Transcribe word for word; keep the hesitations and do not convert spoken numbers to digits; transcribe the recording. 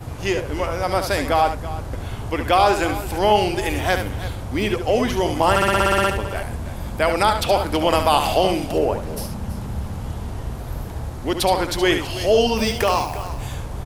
here. I'm not saying God, but God is enthroned in heaven. We need to always remind people of that. That we're not talking to one of our homeboys. We're talking to a holy God.